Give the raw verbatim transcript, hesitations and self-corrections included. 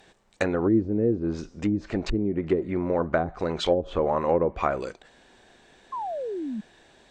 And the reason is, is these continue to get you more backlinks also on autopilot.